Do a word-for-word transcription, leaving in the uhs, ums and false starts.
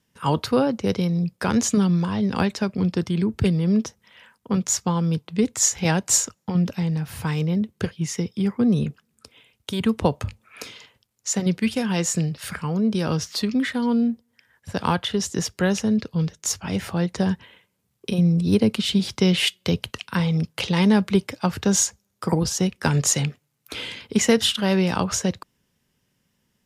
Autor, der den ganz normalen Alltag unter die Lupe nimmt, und zwar mit Witz, Herz und einer feinen Prise Ironie. Guido Popp. Seine Bücher heißen Frauen, die aus Zügen schauen, The Artist is Present und Zwei Folter. In jeder Geschichte steckt ein kleiner Blick auf das große Ganze. Ich selbst schreibe ja auch seit